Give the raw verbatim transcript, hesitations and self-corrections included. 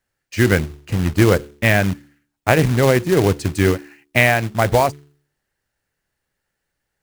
Joubin, can you do it? And I had no idea what to do. And my boss